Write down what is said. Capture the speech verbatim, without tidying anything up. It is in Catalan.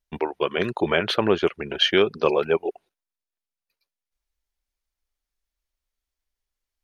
El desenvolupament comença amb la germinació de la llavor.